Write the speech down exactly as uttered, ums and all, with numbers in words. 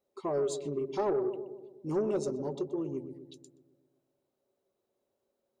cars can be powered, known as a multiple unit.